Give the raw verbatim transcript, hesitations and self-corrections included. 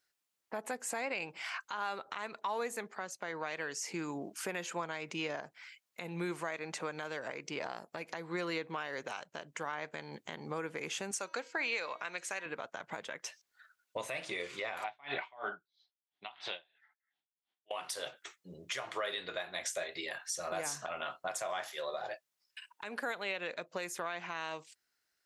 That's exciting. Um, I'm always impressed by writers who finish one idea and move right into another idea. Like, I really admire that, that drive and, and motivation. So good for you. I'm excited about that project. Well, thank you. Yeah, I find it hard not to want to jump right into that next idea. So that's, yeah. I don't know, that's how I feel about it. I'm currently at a, a place where I have